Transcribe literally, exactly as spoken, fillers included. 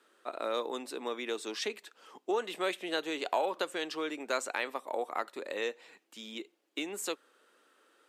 äh, uns immer wieder so schickt. Und ich möchte mich natürlich auch dafür entschuldigen, dass einfach auch aktuell die Instagram